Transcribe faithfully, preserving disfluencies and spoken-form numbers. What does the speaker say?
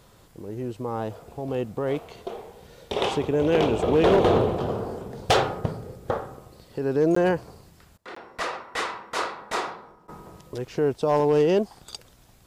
I'm going to use my homemade brake, stick it in there and just wiggle, hit it in there, make sure it's all the way in.